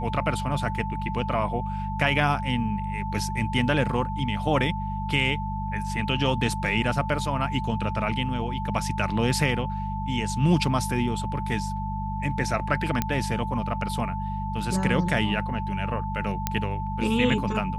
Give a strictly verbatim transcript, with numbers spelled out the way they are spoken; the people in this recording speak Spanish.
otra persona, o sea, que tu equipo de trabajo caiga en, eh, pues entienda el error y mejore, que eh, siento yo despedir a esa persona y contratar a alguien nuevo y capacitarlo de cero, y es mucho más tedioso porque es empezar prácticamente de cero con otra persona. Entonces claro, creo que ahí ya cometí un error, pero quiero, pues, sí, irme contando.